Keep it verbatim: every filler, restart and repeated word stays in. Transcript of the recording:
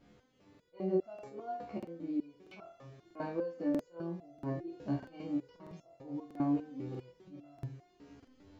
And the customer can be the truck drivers themselves who might need a hand in times of overwhelming demand.